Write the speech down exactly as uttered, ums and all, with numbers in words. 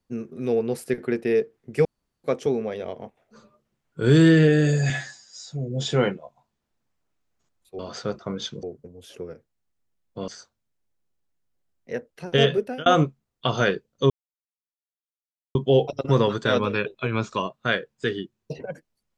のを載せてくれて、行が超うまいな。ええー、それ面白いな。そうあ、それは試します。面白い。あいや、ただ舞台ラン、あ、はい。お、まだ舞台までありますか？はい、ぜひ。